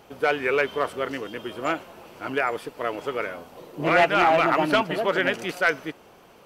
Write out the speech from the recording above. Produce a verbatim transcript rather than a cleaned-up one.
जाली जेललाई क्रस गर्ने भन्ने विषयमा हामीले आवश्यक परामर्श गरे हो हामीसँग बीस पर्सेन्ट है तीस चालीस